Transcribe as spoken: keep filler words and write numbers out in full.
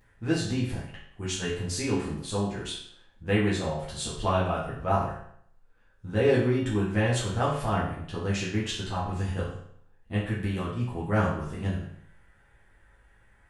This defect, which they concealed from the soldiers, they resolved to supply by their valor. They agreed to advance without firing till they should reach the top of the hill, and could be on equal ground with the enemy.